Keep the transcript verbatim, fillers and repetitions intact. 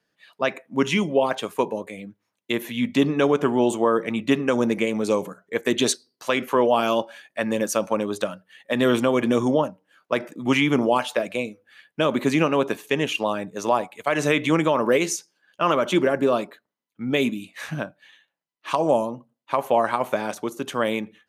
Like, would you watch a football game if you didn't know what the rules were and you didn't know when the game was over? If they just played for a while and then at some point it was done and there was no way to know who won? Like, would you even watch that game? No, because you don't know what the finish line is like. If I just say, hey, do you want to go on a race? I don't know about you, but I'd be like, maybe. How long? How far? How fast? What's the terrain?